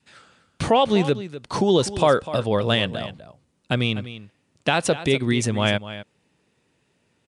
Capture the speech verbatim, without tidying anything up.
probably, probably the, the coolest, coolest part, part of Orlando. Orlando. I mean, I mean that's, that's a big, a big reason, reason why I'm